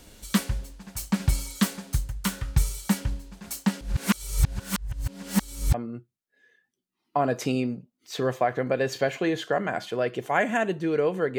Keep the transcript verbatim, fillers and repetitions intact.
Um, on a team to reflect on, but especially a scrum master. Like if I had to do it over again,